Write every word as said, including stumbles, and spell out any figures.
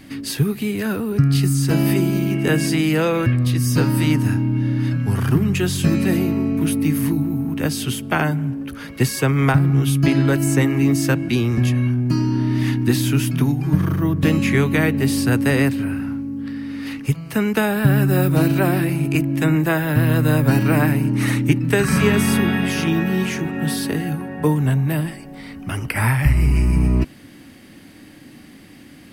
Sugiote essa vida, ziote essa vida, morrungia su tempus di vura suspanto, dessa mano spillo azzendi in sapingia, de susturro d'enciogai dessa terra, e t'andada varrai, e t'andada varrai, e t'asia su cinicio no seu bonanai, mancai.